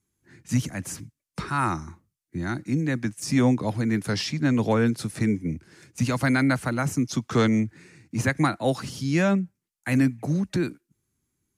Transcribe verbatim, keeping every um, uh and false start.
sich als Paar, ja, in der Beziehung, auch in den verschiedenen Rollen zu finden, sich aufeinander verlassen zu können. Ich sag mal, auch hier eine gute